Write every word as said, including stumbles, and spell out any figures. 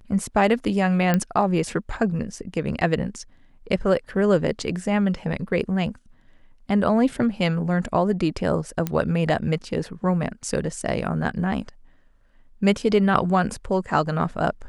In spite of the young man's obvious repugnance at giving evidence, Ippolit Kirillovich examined him at great length, and only from him learnt all the details of what made up Mitya's romance, so to say, on that night. Mitya did not once pull Kalganov up,